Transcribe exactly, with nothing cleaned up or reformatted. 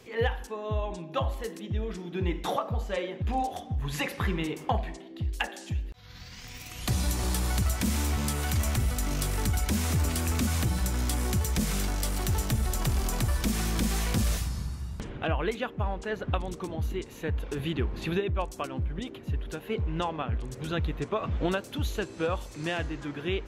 la forme. Dans cette vidéo, je vais vous donner trois conseils pour vous exprimer en public. A tout de suite. Alors, légère parenthèse avant de commencer cette vidéo. Si vous avez peur de parler en public, c'est tout à fait normal, donc ne vous inquiétez pas. On a tous cette peur, mais à des degrés